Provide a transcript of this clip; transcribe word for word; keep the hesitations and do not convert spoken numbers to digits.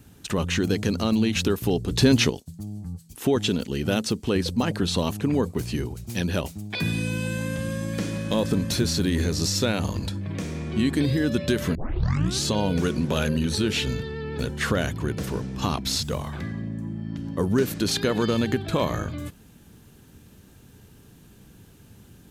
structure that can unleash their full potential. Fortunately, that's a place Microsoft can work with you and help. Authenticity has a sound. You can hear the difference. Song written by a musician and a track written for a pop star. A riff discovered on a guitar